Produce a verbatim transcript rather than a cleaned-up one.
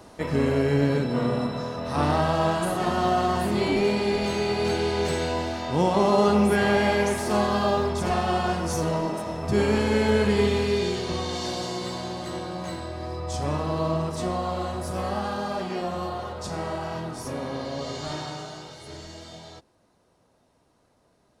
그분 하나님 온 백성 찬송 드리고 저 천사여 찬송하세.